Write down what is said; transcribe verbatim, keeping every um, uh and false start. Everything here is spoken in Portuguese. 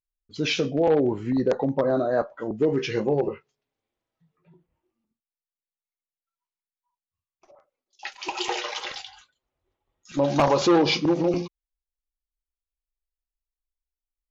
Você chegou a ouvir e acompanhar na época o Velvet Revolver? Mas mas você os- não, não-